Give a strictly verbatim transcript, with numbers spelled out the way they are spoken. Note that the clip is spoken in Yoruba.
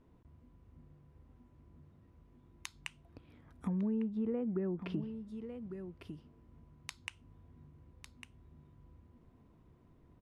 Àwọn igi lẹ́gbẹ̀ẹ́ òkè. Àwọn igi lẹ́gbẹ̀ẹ́ òkè.